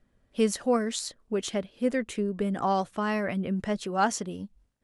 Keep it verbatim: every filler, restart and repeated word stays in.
His horse, which had hitherto been all fire and impetuosity,